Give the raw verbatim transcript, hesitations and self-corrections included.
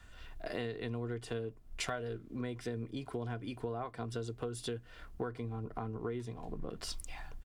in order to try to make them equal and have equal outcomes, as opposed to working on, on raising all the votes. Yeah.